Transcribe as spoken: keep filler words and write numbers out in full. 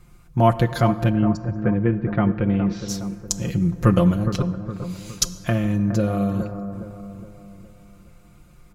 MarTech companies, sustainability companies, um, predominantly. And uh,